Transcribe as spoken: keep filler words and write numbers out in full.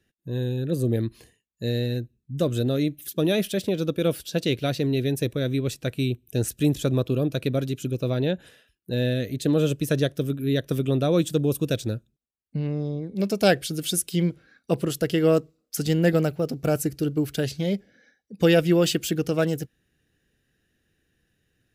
Yy, rozumiem. Yy, dobrze, no i wspomniałeś wcześniej, że dopiero w trzeciej klasie mniej więcej pojawiło się taki ten sprint przed maturą, takie bardziej przygotowanie. Yy, I czy możesz opisać, jak to, wy- jak to wyglądało i czy to było skuteczne? Yy, no to tak, przede wszystkim oprócz takiego codziennego nakładu pracy, który był wcześniej, pojawiło się przygotowanie typu